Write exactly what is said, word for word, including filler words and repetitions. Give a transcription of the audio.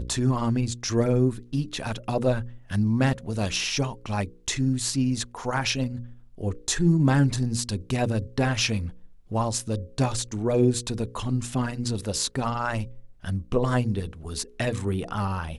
two armies drove each at other and met with a shock like two seas crashing or two mountains together dashing, whilst the dust rose to the confines of the sky and blinded was every eye.